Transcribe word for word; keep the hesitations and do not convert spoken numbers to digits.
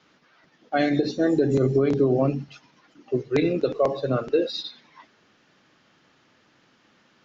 I understand that you're going to want to ring the cops in on this?